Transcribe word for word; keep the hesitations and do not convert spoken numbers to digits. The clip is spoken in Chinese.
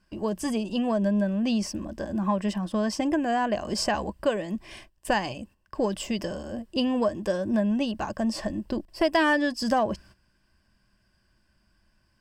我自己英文的能力什么的，然后我就想说先跟大家聊一下我个人在过去的英文的能力吧跟程度，所以大家就知道我